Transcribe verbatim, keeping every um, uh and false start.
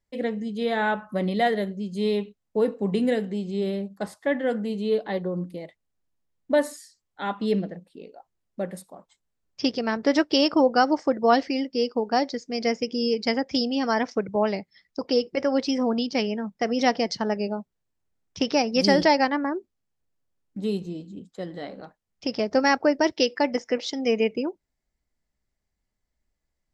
रख दीजिए, आप वनीला रख दीजिए, कोई पुडिंग रख दीजिए, कस्टर्ड रख दीजिए, आई डोंट केयर, बस आप ये मत रखिएगा बटर स्कॉच। ठीक है मैम, तो जो केक होगा वो फुटबॉल फील्ड केक होगा, जिसमें जैसे कि जैसा थीम ही हमारा फुटबॉल है, तो केक पे तो वो चीज होनी चाहिए ना, तभी जाके अच्छा लगेगा। ठीक है, ये चल जी जाएगा ना मैम? जी जी जी चल जाएगा। ठीक है, तो मैं आपको एक बार केक का डिस्क्रिप्शन दे देती हूँ।